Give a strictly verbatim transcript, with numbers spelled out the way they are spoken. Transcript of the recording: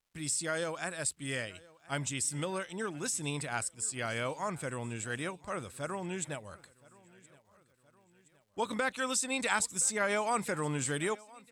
Deputy C I O at S B A. I'm Jason Miller, and you're listening to Ask the C I O on Federal News Radio, part of the Federal News Network. Welcome back. You're listening to Ask the C I O on Federal News Radio.